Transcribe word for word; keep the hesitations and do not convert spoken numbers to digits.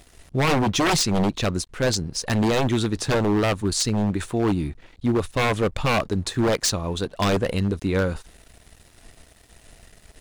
While rejoicing in each other's presence, and the angels of eternal love were singing before you, you were farther apart than two exiles at either end of the earth.